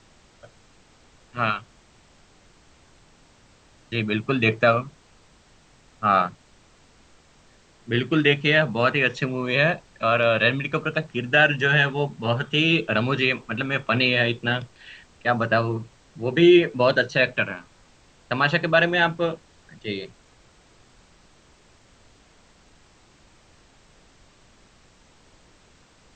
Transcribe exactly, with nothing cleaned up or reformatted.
हाँ जी, बिल्कुल देखता हूँ। हाँ बिल्कुल देखिए, बहुत ही अच्छी मूवी है। और रणबीर कपूर का किरदार जो है वो बहुत ही रमूजी, मतलब मैं फनी है इतना, क्या बताऊँ। वो भी बहुत अच्छा एक्टर है। तमाशा के बारे में आप। जी।